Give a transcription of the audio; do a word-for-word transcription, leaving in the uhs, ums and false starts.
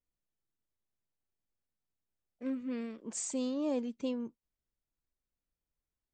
Uhum. Sim, ele tem.